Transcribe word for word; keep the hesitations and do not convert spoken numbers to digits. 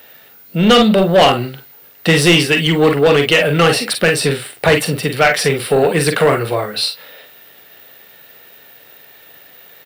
Number one disease that you would want to get a nice expensive patented vaccine for is the coronavirus.